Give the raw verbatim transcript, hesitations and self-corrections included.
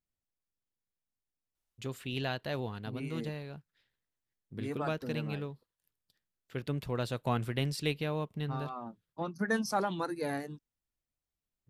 जो फील आता है वो आना बंद हो ये जाएगा। ये बिल्कुल बात बात तो है करेंगे भाई। लोग। फिर तुम थोड़ा सा कॉन्फिडेंस लेके आओ अपने अंदर। हाँ, कॉन्फिडेंस साला मर गया है।